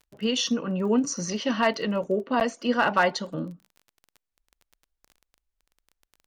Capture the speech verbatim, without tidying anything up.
der Europäischen Union zur Sicherheit in Europa ist ihre Erweiterung.